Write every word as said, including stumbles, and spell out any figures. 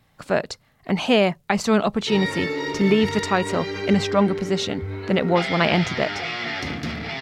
foot, and here I saw an opportunity to leave the title in a stronger position than it was when I entered it.